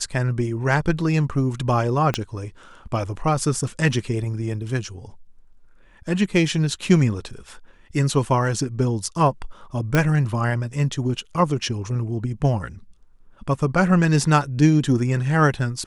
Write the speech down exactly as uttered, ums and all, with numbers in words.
can be rapidly improved biologically by the process of educating the individual. Education is cumulative, insofar as it builds up a better environment into which other children will be born. But the betterment is not due to the inheritance